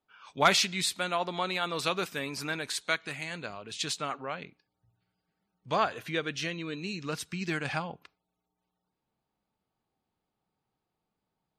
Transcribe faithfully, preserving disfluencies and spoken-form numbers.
Why should you spend all the money on those other things and then expect a handout? It's just not right. But if you have a genuine need, let's be there to help.